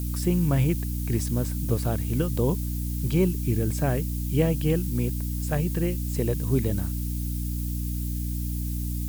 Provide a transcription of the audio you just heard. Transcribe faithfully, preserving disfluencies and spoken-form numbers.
ᱵᱚᱠᱥᱤᱝ ᱢᱟᱹᱦᱤᱛ ᱠᱨᱤᱥᱢᱟᱥ ᱫᱚᱥᱟᱨ ᱦᱤᱞᱳᱜ ᱫᱚ ᱜᱮᱞ ᱤᱨᱟᱹᱞ ᱥᱟᱭ ᱮᱭᱟᱭᱜᱮᱞ ᱢᱤᱛ ᱥᱟᱹᱦᱤᱛ ᱨᱮ ᱥᱮᱞᱮᱫ ᱦᱩᱭ ᱞᱮᱱᱟ ᱾